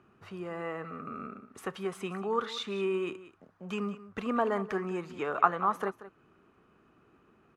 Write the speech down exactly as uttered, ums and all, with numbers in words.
fie, să fie singur și din primele întâlniri ale noastre